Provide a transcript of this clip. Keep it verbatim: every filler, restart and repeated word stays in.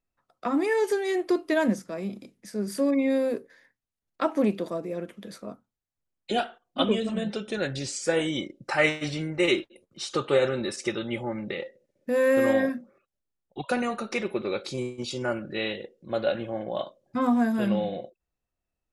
アミューズメントって何ですか？いそ、そういうアプリとかでやるってことですか？いや、アミューズメンよくわかんない。トっていうのは実際対人で人とやるんですけど、日本で。へその、え。お金をかけることが禁止なんで、まだ日本は。あ、はいはいはい。その、